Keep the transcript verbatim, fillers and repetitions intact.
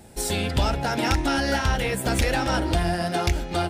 Sì, portami a ballare stasera Marlena.